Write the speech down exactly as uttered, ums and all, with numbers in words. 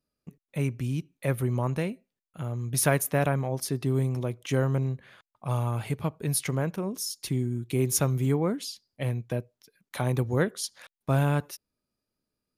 a beat every Monday. Um, besides that, I'm also doing like German uh, hip hop instrumentals to gain some viewers, and that kind of works. But